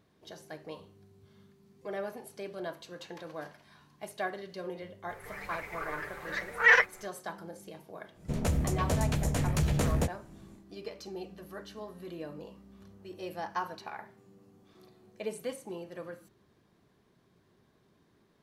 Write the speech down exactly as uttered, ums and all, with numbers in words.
just like me. When I wasn't stable enough to return to work, I started a donated art supply program for patients still stuck on the C F ward. And now that I can't travel to Toronto, you get to meet the virtual video me, the Ava avatar. It is this me that over